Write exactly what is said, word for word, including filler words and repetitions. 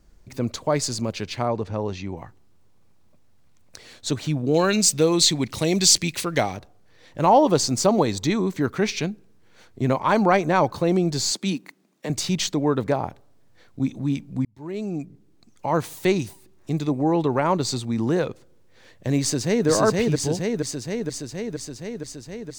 make them twice as much a child of hell as you are. So he warns those who would claim to speak for God, and all of us in some ways do if you're a Christian. You know, I'm right now claiming to speak and teach the word of God. We, we, we bring our faith into the world around us as we live. And he says, hey, there are people. Hey, this is, hey, this is, hey, this is, hey, this is, hey, this is, hey, this